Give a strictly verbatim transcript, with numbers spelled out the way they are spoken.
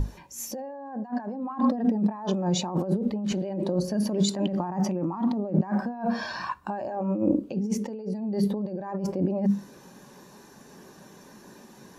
Să, dacă avem martori prin preajmă și au văzut incidentul, să solicităm declarațiile martorului. Dacă um, există leziuni destul de grave, este bine